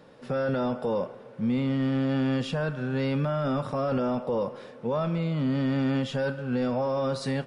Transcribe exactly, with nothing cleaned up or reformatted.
فلق من شر ما خلق ومن شر غاسق